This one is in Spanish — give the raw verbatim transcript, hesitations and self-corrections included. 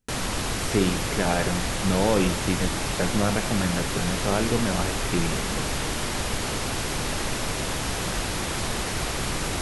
Sí, claro. No, y si necesitas más recomendaciones o algo, me vas escribiendo.